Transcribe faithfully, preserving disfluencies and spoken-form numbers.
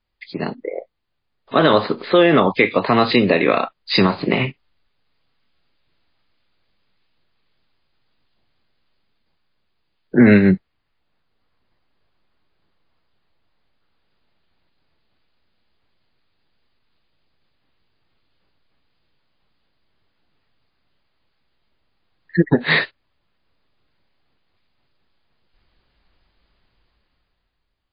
きなんで。まあでもそ、そういうのを結構楽しんだりはしますね。うん。